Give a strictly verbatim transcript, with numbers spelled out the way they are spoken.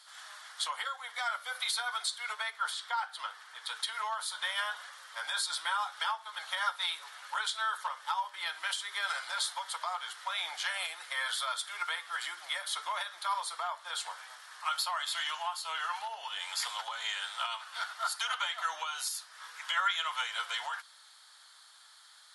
So here we've got a fifty-seven Studebaker Scotsman. It's a two-door sedan, and this is Mal Malcolm and Kathy Risner from Albion, Michigan, and this looks about as plain Jane as uh, Studebaker as you can get. So go ahead and tell us about this one. I'm sorry, sir, you lost all your moldings on the way in. Um, Studebaker was very innovative. They weren't